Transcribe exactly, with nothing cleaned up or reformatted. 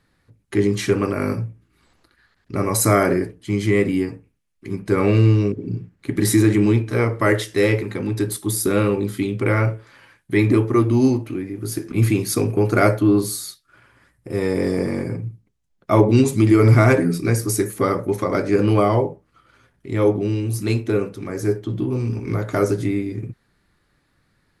que a gente chama na, na nossa área de engenharia. Então, que precisa de muita parte técnica, muita discussão, enfim, para vender o produto. E você, enfim, são contratos, é, alguns milionários, né? Se você for, for falar de anual, e alguns nem tanto, mas é tudo na casa de